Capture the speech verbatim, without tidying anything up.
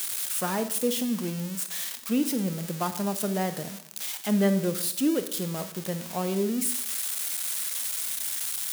fried fish and greens, greeting him at the bottom of a ladder. And then the steward came up with an oily